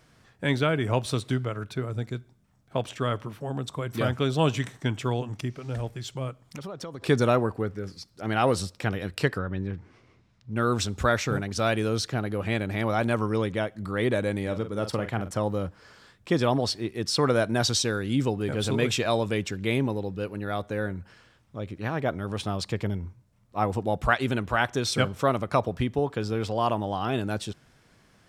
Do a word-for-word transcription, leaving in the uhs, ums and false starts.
Anxiety helps us do better too. I think it helps drive performance, quite frankly, yeah. as long as you can control it and keep it in a healthy spot. That's what I tell the kids that I work with. Is, I mean, I was kind of a kicker. I mean, nerves and pressure and anxiety, those kind of go hand in hand with. I never really got great at any of yeah, it, but that's, that's what I kind of tell the kids. It almost, it's sort of that necessary evil because Absolutely. It makes you elevate your game a little bit when you're out there. And like, yeah, I got nervous when I was kicking in Iowa football, even in practice or yep. in front of a couple people, because there's a lot on the line, and that's just